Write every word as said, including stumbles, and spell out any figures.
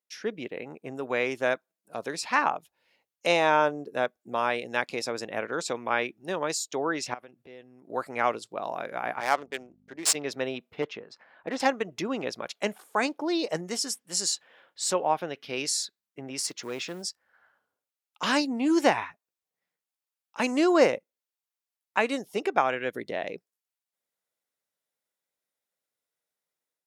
contributing in the way that others have. And that my, in that case, I was an editor, so my, you know, my stories haven't been working out as well. I, I haven't been producing as many pitches. I just hadn't been doing as much. And frankly, and this is this is so often the case in these situations, I knew that. I knew it. I didn't think about it every day.